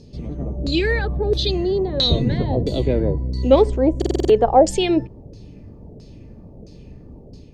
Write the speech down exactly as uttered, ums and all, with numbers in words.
You're approaching me now, Matt. Okay, okay, okay. Most recently, the R C M